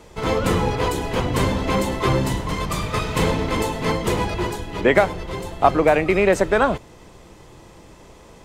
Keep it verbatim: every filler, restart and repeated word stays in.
देखा, आप लोग गारंटी नहीं ले सकते ना।